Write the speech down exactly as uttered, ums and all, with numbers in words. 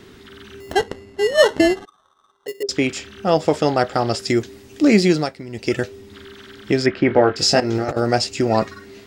Speech. I'll fulfill my promise to you. Please use my communicator. Use the keyboard to send whatever message you want.